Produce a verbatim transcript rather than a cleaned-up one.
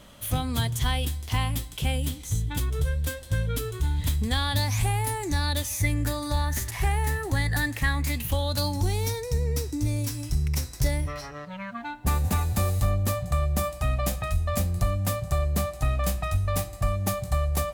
from my tight packed case. Not a hair, not a single lost hair went uncounted for the Winnick debt.